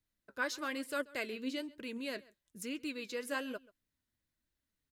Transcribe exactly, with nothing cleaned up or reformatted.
आकाशवाणीचो television premiere Zee टीव्हीचेर जाल्लो.